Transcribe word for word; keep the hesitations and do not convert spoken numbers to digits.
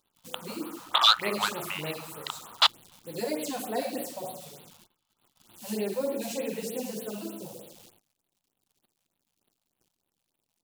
the direction of light first. The direction of light is positive. And then you are going to measure the distance from the pole.